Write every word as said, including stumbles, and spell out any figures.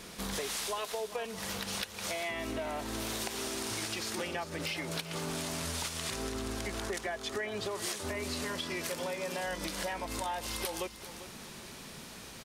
They flop open, and uh, you just lean up and shoot. They've got screens over your face here, so you can lay in there and be camouflaged, still look